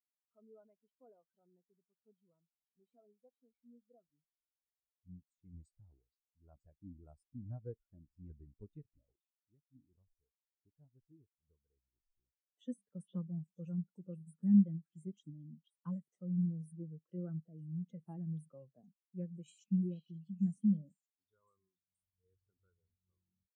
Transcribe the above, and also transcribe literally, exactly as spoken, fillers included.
Pomyłam jakieś pole ochronne, kiedy podchodziłam. Musiałeś zepchnąć mnie z drogi. Nic się nie stało. Dla takiej laski nawet chętnie bym pocierpiał. Jaki uroczy. Ciekawe, czy jest dobre w życiu. Wszystko z tobą w porządku pod względem fizycznym, ale w twoim mózgu wykryłam tajemnicze fale mózgowe. Jakbyś śnił jakieś dziwne sny. Widziałem, nie jestem pewien.